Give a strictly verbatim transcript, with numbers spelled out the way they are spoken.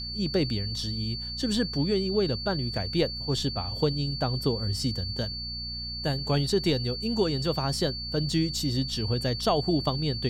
易被别人质疑是不是不愿意为了伴侣改变，或是把婚姻当作儿戏等等。但关于这点，有英国研究发现，分居其实只会在照护方面对